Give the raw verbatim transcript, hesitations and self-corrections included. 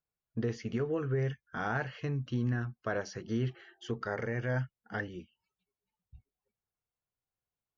Decidió volver a Argentina para seguir su carrera allí.